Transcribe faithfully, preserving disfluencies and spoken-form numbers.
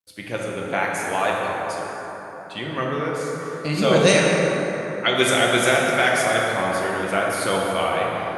It's because of the Vax Live concert. Do you remember this? And you so, were there. I was I was at the Vax Live concert. It was at SoFi.